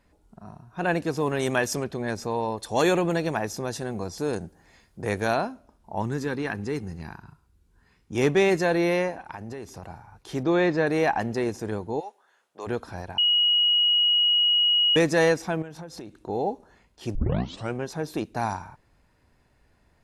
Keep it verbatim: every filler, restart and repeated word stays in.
하나님께서 오늘 이 말씀을 통해서 저와 여러분에게 말씀하시는 것은 내가 어느 자리에 앉아 있느냐, 예배의 자리에 앉아 있어라, 기도의 자리에 앉아 있으려고 노력하여라. 예배자의 삶을 살 수 있고 기도의 삶을 살 수 있다.